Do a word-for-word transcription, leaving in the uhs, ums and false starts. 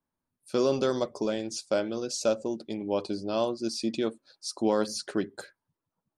Philander McLean's family settled in what is now the city of Squaws Creek.